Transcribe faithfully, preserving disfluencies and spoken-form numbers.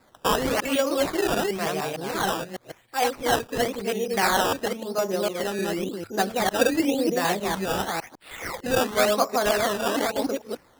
Eu não sei mais nada. Aí eu tinha flexibilidade, todo mundo olhou pra mim, não quero flexibilidade agora. Meu mãe, o coração,